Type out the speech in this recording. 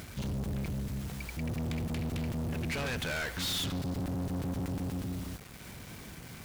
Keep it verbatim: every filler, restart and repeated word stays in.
and giant axe.